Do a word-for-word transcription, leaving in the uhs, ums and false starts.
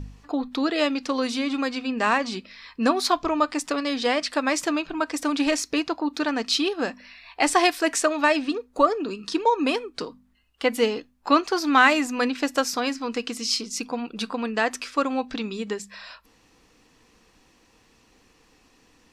a cultura e a mitologia de uma divindade, não só por uma questão energética, mas também por uma questão de respeito à cultura nativa, essa reflexão vai vir quando? Em que momento? Quer dizer, quantas mais manifestações vão ter que existir de comunidades que foram oprimidas,